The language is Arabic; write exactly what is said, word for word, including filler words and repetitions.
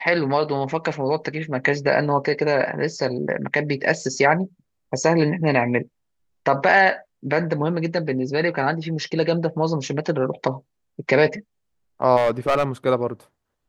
حلو برضه بفكر في موضوع التكييف المركزي ده، انه هو كده كده لسه المكان بيتأسس يعني، فسهل ان احنا نعمله. طب بقى بند مهم جدا بالنسبه لي، وكان عندي فيه مشكله جامده في معظم الشمات اللي رحتها: الكباتن. اه دي فعلا مشكله برضه.